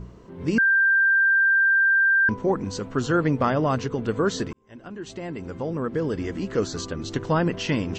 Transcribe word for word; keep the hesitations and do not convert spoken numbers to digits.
These importance of preserving biological diversity and understanding the vulnerability of ecosystems to climate change